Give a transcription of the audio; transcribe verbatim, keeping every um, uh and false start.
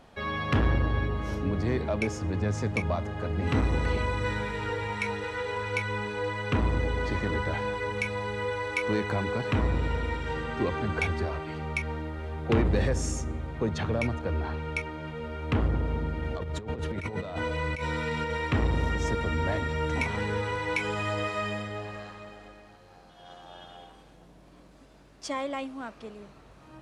मुझे अब इस विजय से तो बात करनी ही होगी। ठीक है बेटा, तू एक काम कर, तू अपने घर जा अभी। कोई बहस, कोई झगड़ा मत करना। अब जो कुछ भी होगा उससे तो मैं निपटूंगा। चाय लाई हूं आपके लिए।